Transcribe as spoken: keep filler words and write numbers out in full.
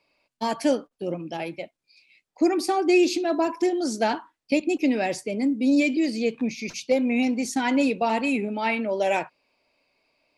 atıl durumdaydı. Kurumsal değişime baktığımızda Teknik Üniversite'nin bin yedi yüz yetmiş üçte Mühendishane-i Bahri-i Hümayun olarak